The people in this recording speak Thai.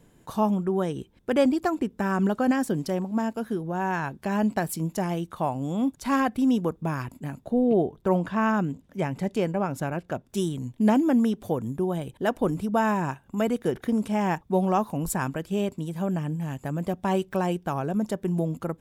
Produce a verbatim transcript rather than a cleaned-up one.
ข้องด้วยประเด็นที่ต้องติดตามแล้วก็น่าสนใจมากๆก็คือว่าการตัดสินใจของชาติที่มีบทบาทนะคู่ตรงข้ามอย่างชัดเจนระหว่างสหรัฐกับจีนนั้นมันมีผลด้วยแล้วผลที่ว่าไม่ได้เกิดขึ้นแค่วงล้อของสามประเทศนี้เท่านั้นค่ะแต่มันจะไปไกลต่อแล้วมันจะเป็นวงกระ